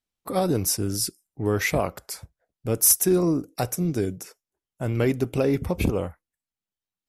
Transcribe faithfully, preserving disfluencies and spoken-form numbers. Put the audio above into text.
Audiences were shocked, but still attended and made the play popular.